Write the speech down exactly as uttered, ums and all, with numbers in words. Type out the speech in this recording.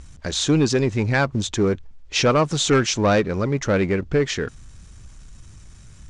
As soon as anything happens to it, shut off the searchlight and let me try to get a picture.